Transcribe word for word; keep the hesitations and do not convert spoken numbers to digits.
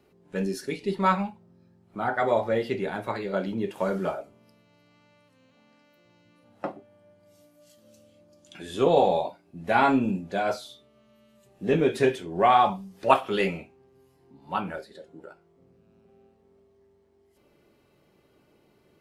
wenn sie es richtig machen. Ich mag aber auch welche, die einfach ihrer Linie treu bleiben. So, dann das Limited Raw Bottling. Mann, hört sich das gut an.